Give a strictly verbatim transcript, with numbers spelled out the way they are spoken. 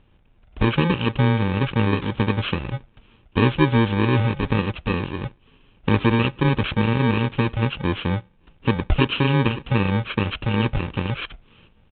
Based on the iTunes and Latest News episode of the show, those reviews really help with our exposure, and if you'd like to make a small monetary contribution, head to patreon dot com slash tiny podcast.